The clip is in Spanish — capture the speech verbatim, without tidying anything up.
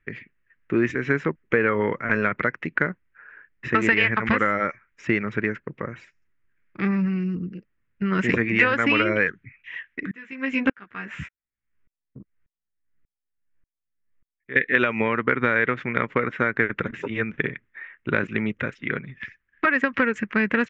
eh, tú dices eso, pero en la práctica ¿No sería seguirías capaz? enamorada. Sí, no serías capaz. Mm, no Y sé. seguirías Yo enamorada sí, de él. yo sí me siento capaz. Eh, El amor verdadero es una fuerza que trasciende las limitaciones. Por eso, pero se puede